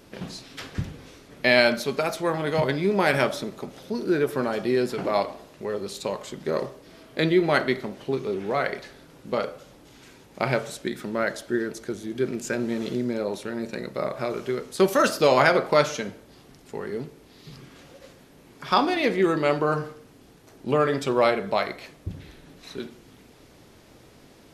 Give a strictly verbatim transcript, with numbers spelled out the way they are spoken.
And so that's where I'm going to go. And you might have some completely different ideas about where this talk should go. And you might be completely right. But I have to speak from my experience because you didn't send me any emails or anything about how to do it. So first, though, I have a question for you. How many of you remember learning to ride a bike? So